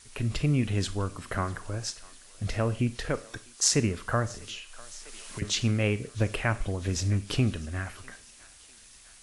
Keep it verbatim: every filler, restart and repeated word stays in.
continued his work of conquest until he took the city of Carthage, which he made the capital of his new kingdom in Africa.